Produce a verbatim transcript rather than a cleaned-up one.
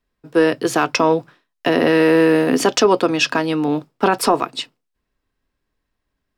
by zaczął, yy, zaczęło to mieszkanie mu pracować.